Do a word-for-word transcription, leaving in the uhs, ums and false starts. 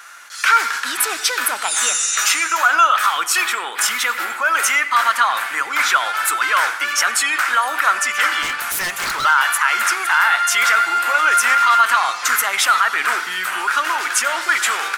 看，一切正在改变。吃喝玩乐好去处，金山湖欢乐街啪啪烫留一手，左右鼎香区老港记甜品，三甜苦辣才精彩。金山湖欢乐街啪啪烫就在上海北路与国康路交汇处。